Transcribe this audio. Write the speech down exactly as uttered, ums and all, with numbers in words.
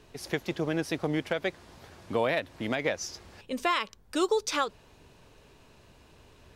It's fifty-two minutes in commute traffic? Go ahead, be my guest. In fact, Google touts